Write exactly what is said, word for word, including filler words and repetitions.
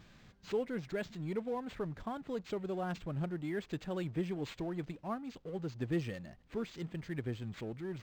Soldiers dressed in uniforms from conflicts over the last one hundred years to tell a visual story of the Army's oldest division. first Infantry Division soldiers